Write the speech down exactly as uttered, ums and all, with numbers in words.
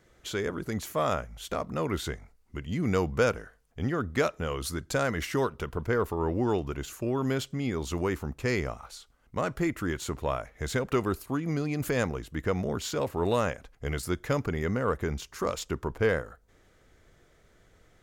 Say everything's fine, stop noticing. But you know better. And your gut knows that time is short to prepare for a world that is four missed meals away from chaos. My Patriot Supply has helped over three million families become more self-reliant and is the company Americans trust to prepare.